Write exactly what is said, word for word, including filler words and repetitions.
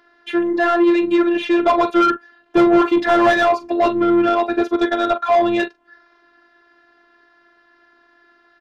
Turning down, you ain't giving a shit about what their, their working title right now is Blood Moon. I don't think that's what they're going to end up calling it.